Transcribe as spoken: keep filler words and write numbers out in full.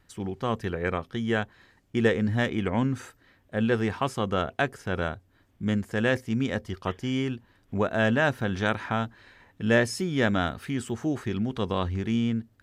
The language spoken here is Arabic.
السلطات العراقية إلى إنهاء العنف الذي حصد أكثر من ثلاثمائة قتيل وآلاف الجرحى، لا سيما في صفوف المتظاهرين